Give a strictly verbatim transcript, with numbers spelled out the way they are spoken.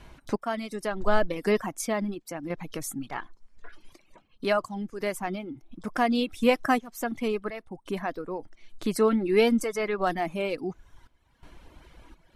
북한의 주장과 맥을 같이 하는 입장을 밝혔습니다. 이어 공 부대사는 북한이 비핵화 협상 테이블에 복귀하도록 기존 유엔 제재를 완화해 우